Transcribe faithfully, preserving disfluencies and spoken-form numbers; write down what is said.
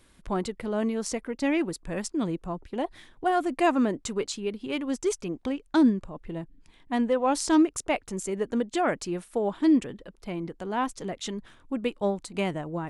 appointed colonial secretary was personally popular, while the government to which he adhered was distinctly unpopular, and there was some expectancy that the majority of four hundred obtained at the last election would be altogether wiped